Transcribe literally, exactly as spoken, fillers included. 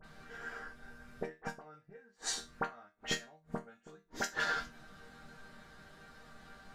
on his uh, channel eventually.